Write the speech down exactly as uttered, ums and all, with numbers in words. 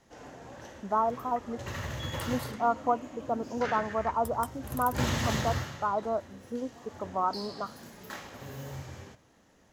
weil halt nicht, nicht äh, vorsichtig damit umgegangen wurde. Also erstens mal sind die komplett beide süchtig geworden nach